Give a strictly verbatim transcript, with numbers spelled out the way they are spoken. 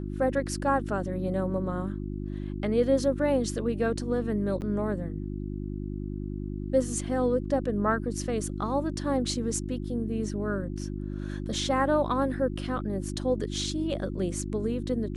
Frederick's godfather, you know, Mama. And it is arranged that we go to live in Milton Northern." Missus Hale looked up in Margaret's face all the time she was speaking these words. The shadow on her countenance told that she at least believed in the